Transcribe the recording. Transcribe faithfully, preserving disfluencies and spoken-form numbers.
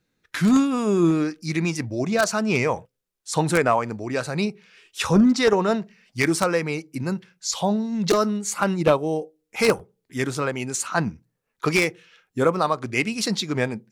그 이름이 이제 모리아산이에요. 성서에 나와 있는 모리아산이 현재로는 예루살렘에 있는 성전산이라고 해요. 예루살렘에 있는 산. 그게 여러분 아마 그 내비게이션 찍으면